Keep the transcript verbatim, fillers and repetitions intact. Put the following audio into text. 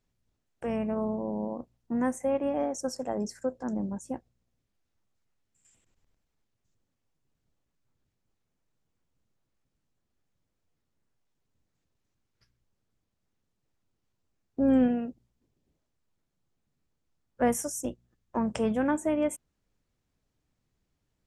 pero una serie, eso se la disfrutan demasiado. Mm, eso sí, aunque yo una serie